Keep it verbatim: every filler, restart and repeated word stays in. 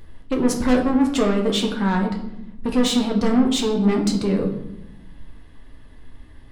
It was partly with joy that she cried, because she had done what she had meant to do.